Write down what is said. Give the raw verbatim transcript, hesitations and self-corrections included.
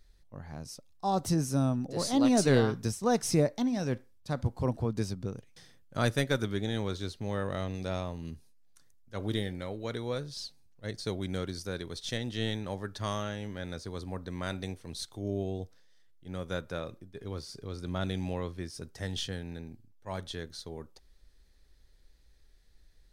or has autism dyslexia. or any other dyslexia, any other type of quote-unquote disability? I think at the beginning it was just more around um, that we didn't know what it was, right? So we noticed that it was changing over time, and as it was more demanding from school, you know, that uh, it was it was demanding more of his attention and projects or